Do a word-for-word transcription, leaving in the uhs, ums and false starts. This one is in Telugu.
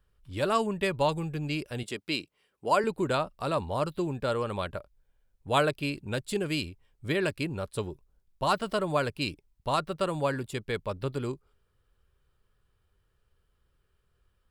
ఎలా ఉంటే బాగుంటుంది అని చెప్పి వాళ్ళు కూడా అలా మారుతూ ఉంటారు అనమాట. వాళ్ళకి నచ్చినవి వీళ్ళకి నచ్చవు. పాతతరం వాళ్ళకి పాతతరం వాళ్ళు చెప్పే పద్ధతులు